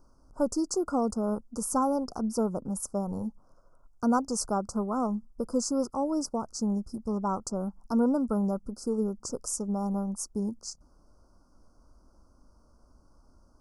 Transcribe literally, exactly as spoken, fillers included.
Her teacher called her the silent, observant Miss Fanny, and that described her well, because she was always watching the people about her and remembering their peculiar tricks of manner and speech.